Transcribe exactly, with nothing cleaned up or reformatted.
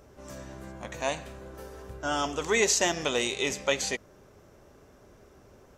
Okay, um, the reassembly is basically